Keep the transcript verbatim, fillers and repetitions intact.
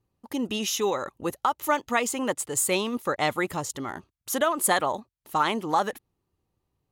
you can be sure with upfront pricing that's the same for every customer. So don't settle. Find love at